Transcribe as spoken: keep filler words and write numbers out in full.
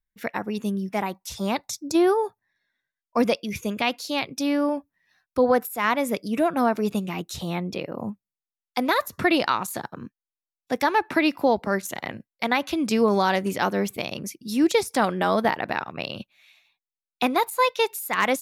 for everything you that I can't do or that you think I can't do. But what's sad is that you don't know everything I can do. And that's pretty awesome. Like, I'm a pretty cool person and I can do a lot of these other things. You just don't know that about me. And that's like, it's saddest